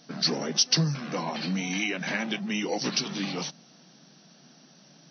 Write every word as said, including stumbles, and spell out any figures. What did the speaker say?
The droids turned on me and handed me over to the